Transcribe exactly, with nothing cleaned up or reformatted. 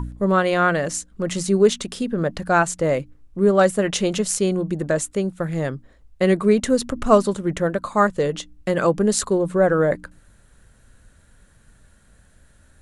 Romanianus, much as he wished to keep him at Tagaste, realized that a change of scene would be the best thing for him, and agreed to his proposal to return to Carthage and open a school of rhetoric.